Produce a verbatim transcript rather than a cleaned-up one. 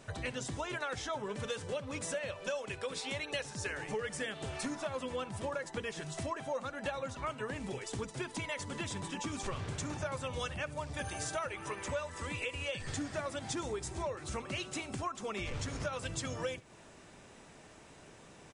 and displayed in our showroom for this one-week sale. No negotiating necessary. For example, two thousand one Ford Expeditions, four thousand four hundred dollars under invoice with fifteen Expeditions to choose from. two thousand one F one fifty starting from twelve thousand three hundred eighty-eight dollars. two thousand two Explorers from eighteen thousand four hundred twenty-eight dollars. two thousand two Ranger